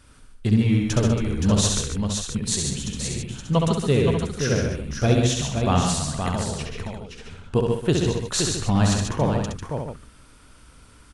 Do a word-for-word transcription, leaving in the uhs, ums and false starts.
In the utopia must be, must be, it seems to me, not a theory of trade based on advanced psychology, but physics applied to product.